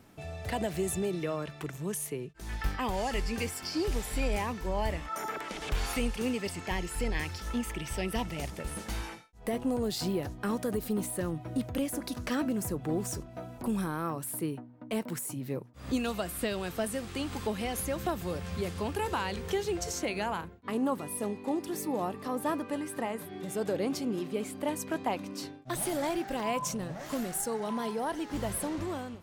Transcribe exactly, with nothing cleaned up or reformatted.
Cada vez melhor por você. A hora de investir em você é agora. Centro Universitário Senac. Inscrições abertas. Tecnologia, alta definição e preço que cabe no seu bolso? Com a A O C, é possível. Inovação é fazer o tempo correr a seu favor. E é com trabalho que a gente chega lá. A inovação contra o suor causado pelo estresse. Desodorante Nivea Stress Protect. Acelere pra Etna. Começou a maior liquidação do ano.